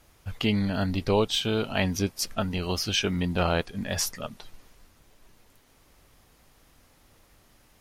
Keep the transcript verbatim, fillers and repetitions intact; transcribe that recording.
ging an die deutsche, ein Sitz an die russische Minderheit in Estland.